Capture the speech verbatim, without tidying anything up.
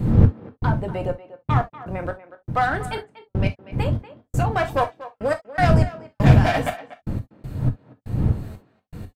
of the bigger, bigger member, member burns. And, and thank, thank so much for really